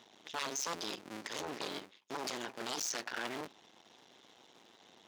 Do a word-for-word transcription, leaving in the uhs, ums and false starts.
Kansas City, Greenville, Indianapolis, Sacramento.